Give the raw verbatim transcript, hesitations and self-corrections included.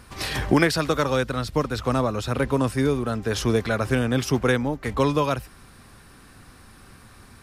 Un exalto cargo de Transportes con Ábalos ha reconocido durante su declaración en el Supremo que Koldo García